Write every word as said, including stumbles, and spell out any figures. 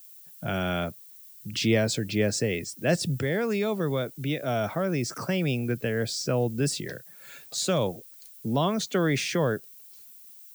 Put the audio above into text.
uh, G S or G S As. That's barely over what B, uh, Harley's claiming that they're sold this year. So, long story short,